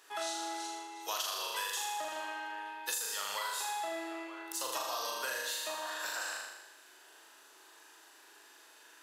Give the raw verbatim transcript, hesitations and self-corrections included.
Watch my little bitch. This is Young West. So pop out, little bitch.